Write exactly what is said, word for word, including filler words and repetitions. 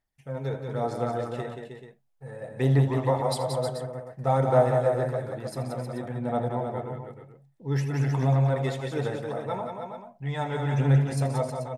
Şu anda evet, biraz daha belki e, belli gruba has olarak dar dairelerde kalıyor. İnsanların birbirinden haberi olmuyor. Uyuşturucu kullanımları geçmişte de vardı ama dünyanın öbür ucundaki insanlar